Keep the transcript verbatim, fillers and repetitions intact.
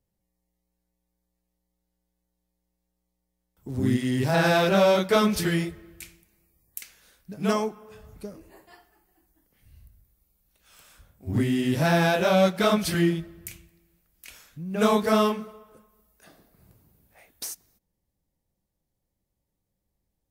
We had a gum tree. No. Gum. We had a gum tree. No gum.